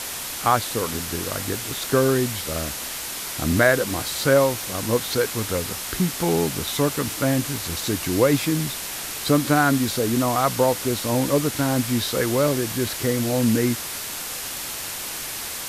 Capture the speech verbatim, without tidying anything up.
I certainly do. I get discouraged. I, I'm mad at myself. I'm upset with other people, the circumstances, the situations. Sometimes you say, you know, I brought this on. Other times you say, well, it just came on me.